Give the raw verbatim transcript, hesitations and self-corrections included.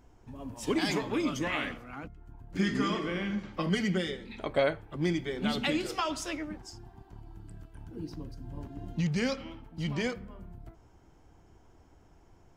What are you, what are you driving? Pickup, a minivan. Okay. A minivan, not a pickup. Hey, you smoke cigarettes? You smoke some bowl. You dip? You dip?